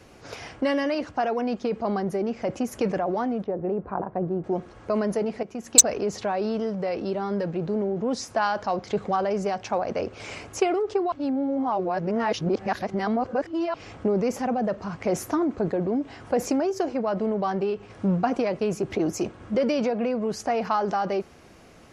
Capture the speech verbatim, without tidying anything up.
نننۍ خبرونه کې په منځني ختیځ کې د روانې جګړې په اړه غږیږو. په منځني ختیځ کې په اسرائیل د ایران د بریدونو وروسته تاوتریخوالی زیات شوی دی. څېړونکي وايي نو د سره به د پاکستان په ګډون په سیمایي هیوادونو باندې بدې اغیزې پریوزي. د دې جګړې وروستۍ حال دا دی